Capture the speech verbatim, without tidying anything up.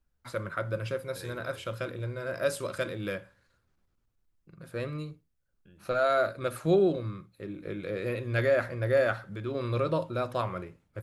احسن من حد، انا شايف نفسي ان انا ايوه، افشل خلق الله، ان انا اسوأ خلق الله. فاهمني؟ مم. فمفهوم ال- ال- النجاح النجاح بدون رضا لا طعم ليه.